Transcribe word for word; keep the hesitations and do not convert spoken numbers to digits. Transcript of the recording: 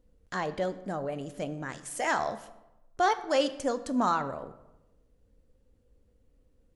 I don't know anything myself, but wait till tomorrow.